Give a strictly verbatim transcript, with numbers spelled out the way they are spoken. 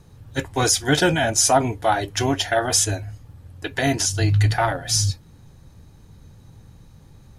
It was written and sung by George Harrison, the band's lead guitarist.